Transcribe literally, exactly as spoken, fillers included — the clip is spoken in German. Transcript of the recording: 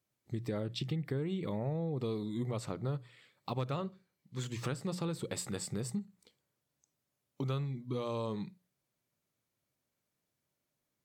mit der Chicken Curry, oh, oder irgendwas halt, ne? Aber dann, so, die fressen das alles, so essen, essen, essen. Und dann, ähm,